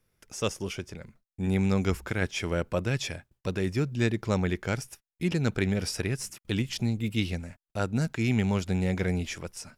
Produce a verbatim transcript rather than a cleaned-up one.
со слушателем. Немного вкрадчивая подача подойдет для рекламы лекарств или, например, средств личной гигиены. Однако ими можно не ограничиваться.